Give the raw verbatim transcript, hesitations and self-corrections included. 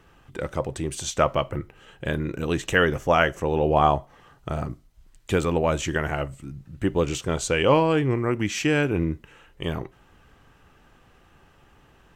a couple teams to step up and, and at least carry the flag for a little while. Um, because otherwise you're going to have, people are just going to say, oh, you know, rugby shit. And, you know,